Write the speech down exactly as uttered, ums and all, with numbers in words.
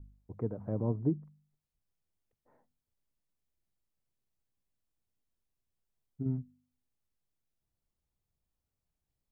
وكده، فاهم قصدي؟ مم.